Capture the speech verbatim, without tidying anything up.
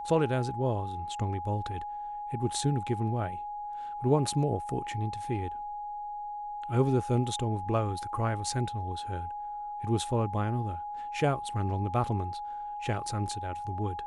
Solid as it was, and strongly bolted, it would soon have given way, but once more fortune interfered. Over the thunderstorm of blows the cry of a sentinel was heard. It was followed by another. Shouts ran along the battlements. Shouts answered out of the wood.